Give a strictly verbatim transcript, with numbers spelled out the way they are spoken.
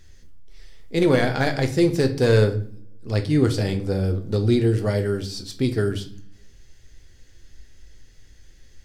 Anyway, I, I think that the, like you were saying, the, the leaders, writers, speakers